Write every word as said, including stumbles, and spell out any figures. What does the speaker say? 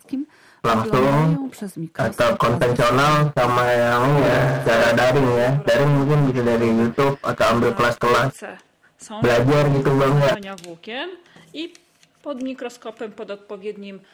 langsung atau konvensional sama yang ya secara daring ya. Daring mungkin bisa dari YouTube atau ambil kelas-kelas belajar gitu Bang ya. I pod mikroskopem pod odpowiednim